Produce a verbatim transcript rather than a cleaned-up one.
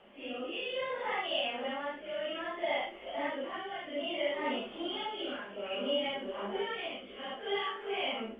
よじじよさんにお邪魔しております。なんとさんがつにじゅうさんにち金曜日はエムイーエスさくら園サクラフ園